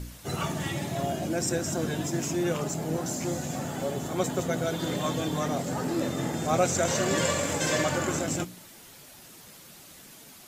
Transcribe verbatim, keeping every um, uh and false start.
NSS और NCC और sports और समस्त प्रकार के विभागों द्वारा भारत शासन और मध्य प्रदेश शासन